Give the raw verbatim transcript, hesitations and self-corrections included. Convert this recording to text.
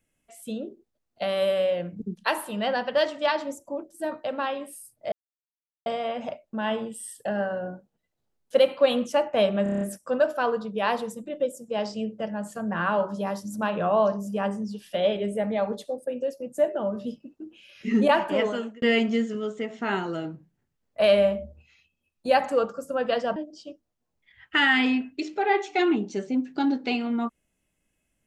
Sim. É, assim, né? Na verdade, viagens curtas é, é mais, é mais ah, frequente até, mas quando eu falo de viagem, eu sempre penso em viagem internacional, viagens maiores, viagens de férias, e a minha última foi em dois mil e dezenove. E a tua? Essas grandes você fala. E a tua? Tu costuma viajar bastante? Ai, esporadicamente, eu sempre quando tenho uma